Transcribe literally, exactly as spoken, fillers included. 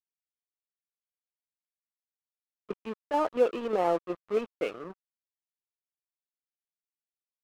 If you start your email with greetings,